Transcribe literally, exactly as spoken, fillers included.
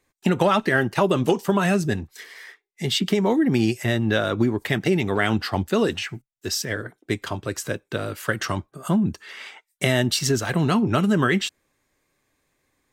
you know, go out there and tell them, vote for my husband. And she came over to me, and uh, we were campaigning around Trump Village, this area, big complex that uh, Fred Trump owned. And she says, I don't know. None of them are interested.